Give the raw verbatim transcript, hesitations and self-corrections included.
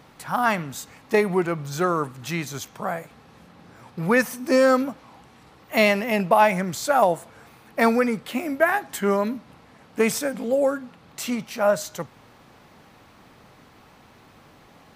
times they would observe Jesus pray. With them and, and by himself. And when he came back to them, they said, Lord, teach us to